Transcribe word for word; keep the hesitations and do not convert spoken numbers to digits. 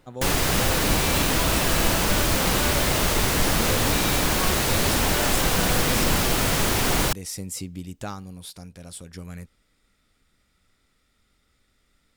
A volta. E sensibilità nonostante la sua giovane età.